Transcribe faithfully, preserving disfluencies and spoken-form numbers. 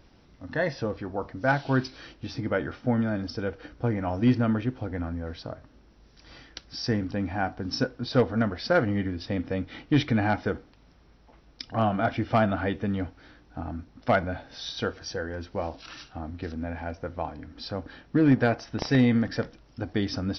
Okay, so if you're working backwards, you just think about your formula, and instead of plugging in all these numbers, you plug in on the other side. Same thing happens. So, so for number seven, you're going to do the same thing. You're just going to have to, um, after you find the height, then you um, find the surface area as well, um, given that it has the volume. So really that's the same, except the base on this